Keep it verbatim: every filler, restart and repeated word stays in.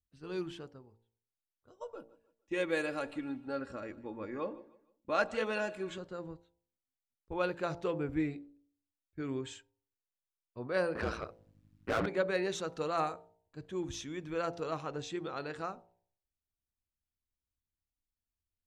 זה לא ירושת אבות. ככה אומר. תהיה בעיניך כאילו ניתנה לך בו ביום, ואל תהיה בעיניך כירושת אבות. פה מה לקח טוב מביא פירוש. אומר ככה, גם לגבי העניין של התורה, כתוב שיהיו דברי התורה חדשים מעליך,